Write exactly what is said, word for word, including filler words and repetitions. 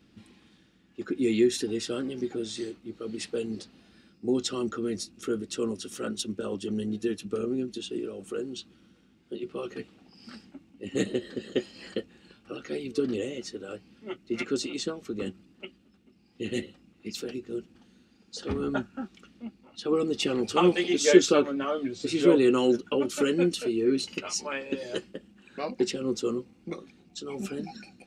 you're used to this, aren't you? Because you, you probably spend more time coming through the tunnel to France and Belgium than you do to Birmingham to see your old friends. Don't you, Parky? I like how you've done your hair today. Did you cut it yourself again? Yeah, it's very good. So, um, so we're on the Channel twelve. It's just like, this is really an old old friend for you, isn't it? Cut my hair. The Channel Tunnel. It's an old friend.